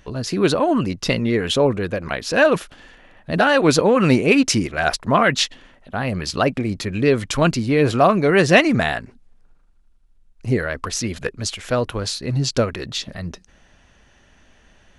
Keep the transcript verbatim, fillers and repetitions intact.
as he was only ten years older than myself, and I was only eighty last March, and I am as likely to live twenty years longer as any man." Here I perceived that Mister Felt was in his dotage, and